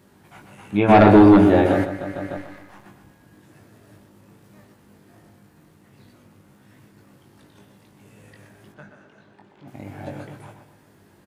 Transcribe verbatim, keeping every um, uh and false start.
ये हमारा दोस्त बन जाएगा।